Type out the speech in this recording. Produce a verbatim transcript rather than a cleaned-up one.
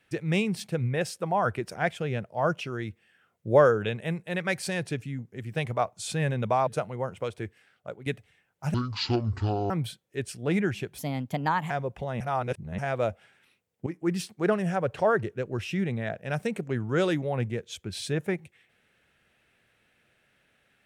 It means to miss the mark. It's actually an archery word. And and and it makes sense if you if you think about sin in the Bible, something we weren't supposed to. Like we get, I think sometimes it's leadership sin to not have a plan, have a, we, we just, we don't even have a target that we're shooting at. And I think if we really want to get specific,